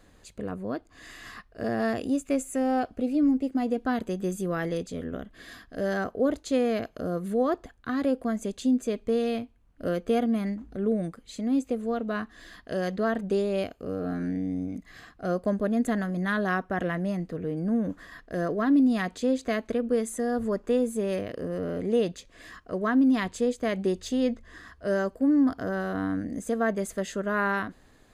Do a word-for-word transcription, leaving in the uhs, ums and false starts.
și pe la vot, este să privim un pic mai departe de ziua alegerilor. Orice vot are consecințe pe termen lung și nu este vorba doar de um, componența nominală a Parlamentului, nu. Oamenii aceștia trebuie să voteze uh, legi. Oamenii aceștia decid uh, cum uh, se va desfășura